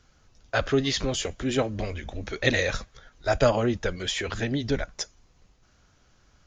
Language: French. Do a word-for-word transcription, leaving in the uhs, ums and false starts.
(Applaudissements sur plusieurs bancs du groupe L R.) La parole est à Monsieur Rémi Delatte.